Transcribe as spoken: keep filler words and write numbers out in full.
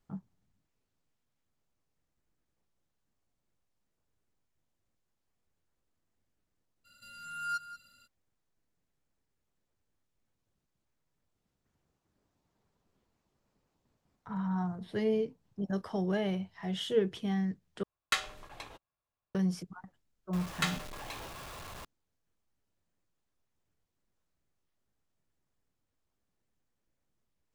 啊，所以你的口味还是偏中，更喜欢中餐。